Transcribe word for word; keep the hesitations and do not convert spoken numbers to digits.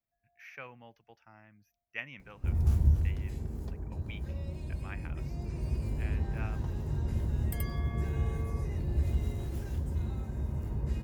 show multiple times. Danny and Bill have stayed like a week at my house, and um,